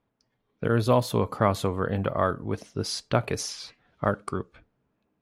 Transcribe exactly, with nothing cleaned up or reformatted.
There is also a crossover into art with the Stuckus art group.